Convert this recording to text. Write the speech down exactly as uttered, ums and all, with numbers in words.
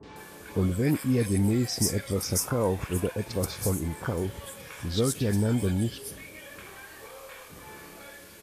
Und wenn ihr dem Nächsten etwas verkauft oder etwas von ihm kauft, sollt ihr einander nicht